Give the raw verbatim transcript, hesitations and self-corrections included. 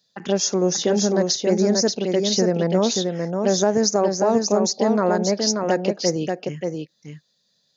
Resolucions en expedients de protecció de menors, les dades del qual consten a l'annex d'aquest edicte.